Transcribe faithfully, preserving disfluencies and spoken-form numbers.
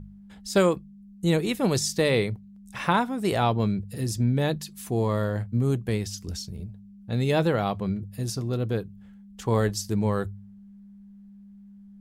So, you know, even with Stay, half of the album is meant for mood-based listening, and the other album is a little bit towards the more